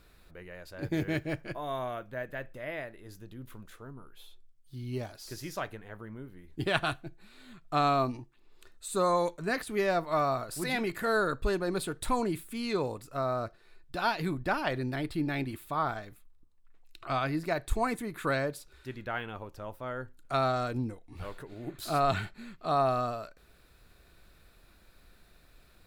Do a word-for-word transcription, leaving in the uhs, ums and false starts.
Big ass head, dude. uh, that, that dad is the dude from Tremors. Yes. Because he's like in every movie. Yeah. Um, so next we have uh, Sammy you- Kerr, played by Mister Tony Fields, uh, die, who died in nineteen ninety-five. Uh, he's got twenty-three credits. Did he die in a hotel fire? Uh, no. Okay. Oops. Uh, uh,